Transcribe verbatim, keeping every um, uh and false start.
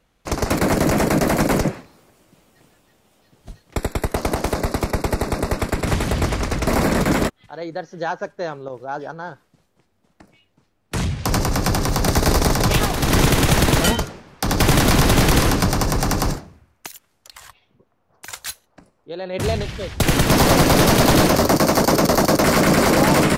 अरे इधर से जा सकते हैं हम लोग, आ जाना। ये ले नेट ले नेट पे।